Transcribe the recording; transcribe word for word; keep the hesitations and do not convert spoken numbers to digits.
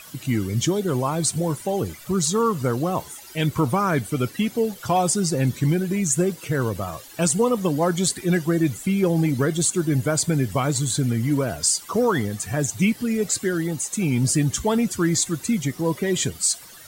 you enjoy their lives more fully, preserve their wealth, and provide for the people, causes, and communities they care about. As one of the largest integrated fee-only registered investment advisors in the U S, Corient has deeply experienced teams in twenty-three strategic locations.